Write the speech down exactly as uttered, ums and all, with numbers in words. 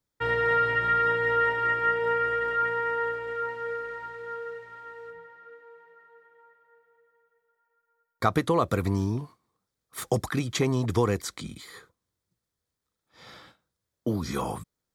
Kapitola první. V obklíčení dvoreckých. Ujo,